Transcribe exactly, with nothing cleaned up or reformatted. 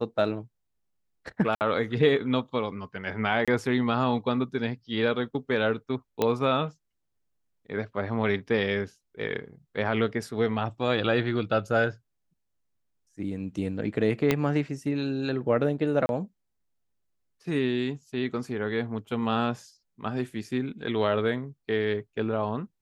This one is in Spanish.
total. Claro, es que no, pero no tenés nada que hacer y más aún cuando tenés que ir a recuperar tus cosas y después de morirte es, eh, es algo que sube más todavía la dificultad, ¿sabes? Sí, entiendo. ¿Y crees que es más difícil el Warden que el dragón? Sí, sí, considero que es mucho más, más difícil el Warden que, que el dragón.